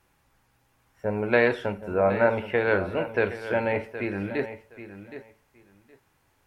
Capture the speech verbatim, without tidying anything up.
Temla-asent daɣen amek ara rzunt ar tsanayt tilellit.